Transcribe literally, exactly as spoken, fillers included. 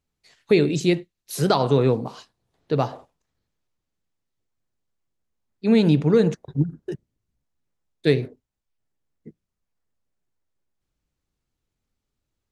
会有一些指导作用吧，对吧？因为你不论做什么事，对